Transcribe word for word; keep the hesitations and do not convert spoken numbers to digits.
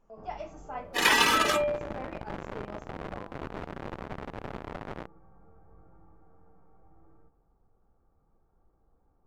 Yeah, it's a cycle. It's a very unstable cycle.